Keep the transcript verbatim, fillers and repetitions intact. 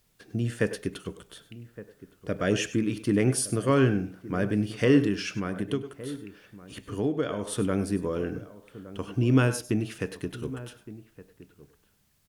nie fett gedruckt. Dabei spiel ich die längsten Rollen, mal bin ich heldisch, mal geduckt. Ich probe auch, solange sie wollen, doch niemals bin ich fett gedruckt.